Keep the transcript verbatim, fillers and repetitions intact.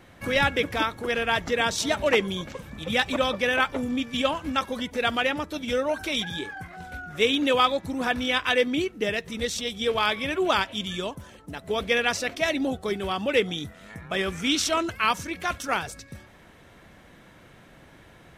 kwiyandika kugerera njira cia urimi iria irongerera umithio na kugitira maria matuthiururukiirie thiini wa gukuruhania arimi ndereti-ini ciegie wagiriru wa irio na kuongerera cekeri muhuko-ini wa murimi. Biovision Africa Trust